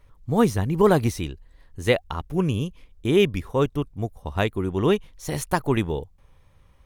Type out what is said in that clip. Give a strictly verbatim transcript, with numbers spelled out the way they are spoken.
মই জানিব লাগিছিল যে আপুনি এই বিষয়টোত মোক সহায় কৰিবলৈ চেষ্টা কৰিব